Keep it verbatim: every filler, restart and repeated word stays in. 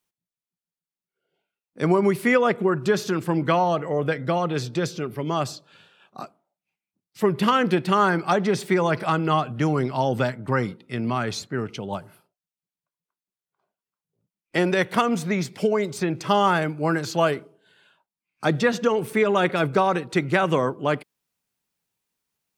And when we feel like we're distant from God or that God is distant from us, uh, from time to time, I just feel like I'm not doing all that great in my spiritual life. And there comes these points in time when it's like, I just don't feel like I've got it together like